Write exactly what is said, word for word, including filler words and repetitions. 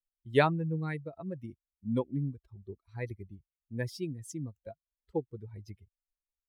ꯌꯥꯝꯅ ꯅꯨꯡꯉꯥꯏꯕ ꯑꯃꯗꯤ ꯅꯣꯛꯅꯤꯡꯕ ꯊꯧꯗꯣꯛ ꯍꯥꯏꯔꯒꯗꯤ ꯉꯁꯤ ꯉꯁꯤꯃꯛꯇ ꯊꯣꯛꯄꯗꯨ ꯍꯥꯏꯖꯒꯦ꯫